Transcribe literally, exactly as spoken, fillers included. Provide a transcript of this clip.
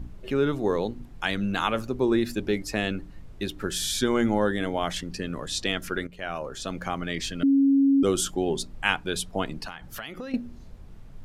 speculative world. I am not of the belief the Big Ten is pursuing Oregon and Washington or Stanford and Cal or some combination of those schools at this point in time. Frankly,